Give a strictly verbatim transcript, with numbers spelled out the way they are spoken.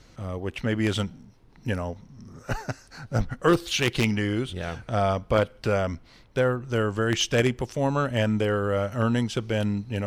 uh, which maybe isn't, you know, earth-shaking news. Yeah. Uh, but um, they're they're a very steady performer, and their uh, earnings have been, you know,